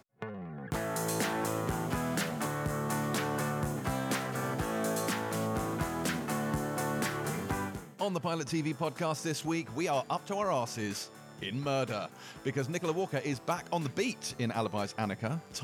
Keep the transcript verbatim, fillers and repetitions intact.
On the Pilot T V podcast this week, we are up to our arses in murder because Nicola Walker is back on the beat in Alibi's Annika.